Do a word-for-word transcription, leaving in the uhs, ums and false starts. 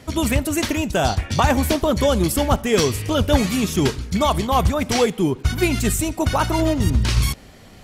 duzentos e trinta, bairro Santo Antônio, São Mateus. Plantão Guincho nove nove oito oito, dois cinco quatro um.